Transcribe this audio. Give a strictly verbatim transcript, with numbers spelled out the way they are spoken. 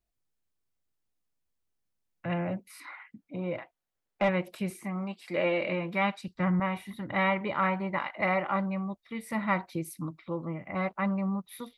Evet. Eee, evet, kesinlikle. Eee, gerçekten ben şunu söyleyeyim, eğer bir ailede eğer anne mutluysa herkes mutlu oluyor. Eğer anne mutsuz